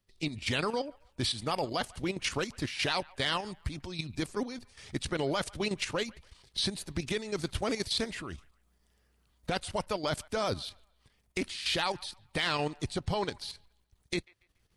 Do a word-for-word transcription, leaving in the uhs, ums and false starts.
in general? This is not a left-wing trait to shout down people you differ with. It's been a left-wing trait since the beginning of the twentieth century. That's what the left does. It shouts down its opponents. It